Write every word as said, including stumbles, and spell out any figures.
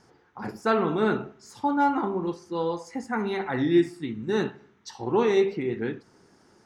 압살롬은 선한 왕으로서 세상에 알릴 수 있는 절호의 기회를